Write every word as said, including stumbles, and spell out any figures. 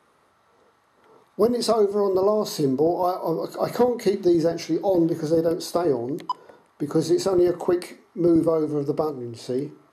When it's over on the last symbol, I, I, I can't keep these actually on because they don't stay on, because it's only a quick move over of the button, you see.